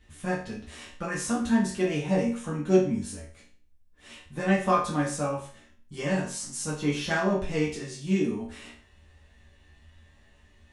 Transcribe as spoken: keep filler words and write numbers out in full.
affected, but I sometimes get a headache from good music. Then I thought to myself, yes, such a shallow pate as you